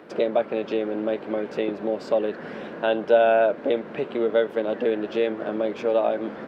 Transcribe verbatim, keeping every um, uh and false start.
Getting back in the gym and making my routines more solid, and uh, being picky with everything I do in the gym, and make sure that I'm